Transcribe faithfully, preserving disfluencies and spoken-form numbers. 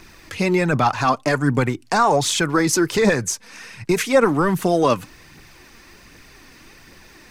opinion about how everybody else should raise their kids. If you had a room full of